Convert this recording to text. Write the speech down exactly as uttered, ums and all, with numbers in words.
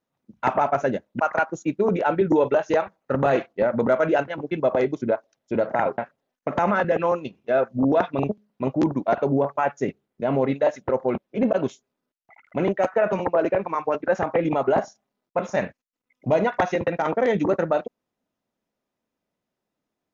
apa-apa saja. empat ratus itu diambil dua belas yang terbaik ya. Beberapa di antaranya mungkin Bapak Ibu sudah sudah tahu. Ya. Pertama ada noni ya, buah meng, mengkudu atau buah pace ya, Morinda citropoli. Ini bagus. Meningkatkan atau mengembalikan kemampuan kita sampai lima belas persen. Banyak pasien kanker yang juga terbantu